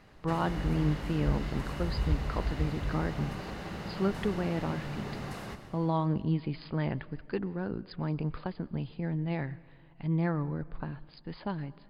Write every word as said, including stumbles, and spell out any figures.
Broad green fields and closely cultivated gardens sloped away at our feet, a long, easy slant with good roads winding pleasantly here and there, and narrower paths besides.